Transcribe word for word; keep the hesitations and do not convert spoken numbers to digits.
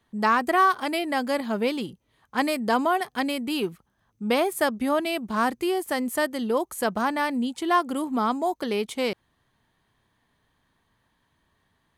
દાદરા અને નગર હવેલી અને દમણ અને દીવ બે સભ્યોને ભારતીય સંસદ લોકસભાના નીચલા ગૃહમાં મોકલે છે.